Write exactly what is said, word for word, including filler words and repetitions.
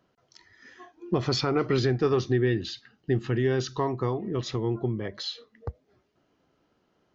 La façana presenta dos nivells, l'inferior és còncau i el segon convex.